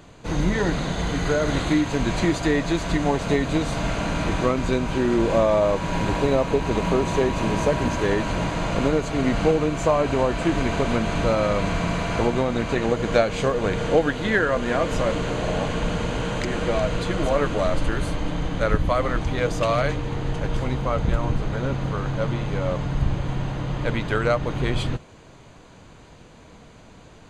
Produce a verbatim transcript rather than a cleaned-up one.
From here, the gravity feeds into two stages, two more stages. It runs in through uh, the cleanup it to the first stage and the second stage, and then it's going to be pulled inside to our treatment equipment, um, and we'll go in there and take a look at that shortly. Over here on the outside of the wall, we've got two water blasters that are five hundred P S I at twenty-five gallons a minute for heavy, uh, heavy dirt application.